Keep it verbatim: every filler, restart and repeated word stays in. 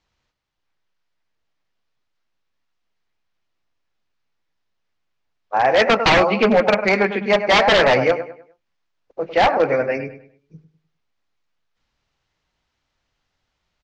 अरे तो ताऊ जी की मोटर फेल हो चुकी है, अब क्या करे भाई? अब तो क्या बोले बताइए।